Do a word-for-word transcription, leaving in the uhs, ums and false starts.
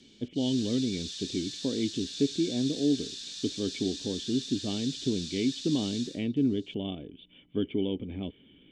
lifelong learning institute for ages fifty and older, with virtual courses designed to engage the mind and enrich lives. Virtual open house